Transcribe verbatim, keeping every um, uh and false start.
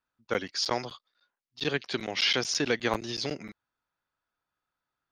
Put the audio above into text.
d'Alexandre, directement chasser la garnison.